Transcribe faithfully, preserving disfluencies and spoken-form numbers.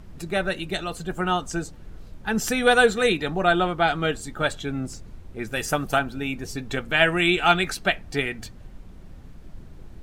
together, you get lots of different answers, and see where those lead. And what I love about emergency questions is they sometimes lead us into very unexpected